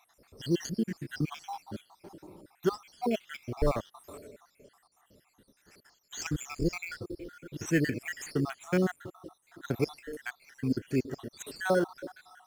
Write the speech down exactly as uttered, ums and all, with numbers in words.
C'est ce matin avec une sociale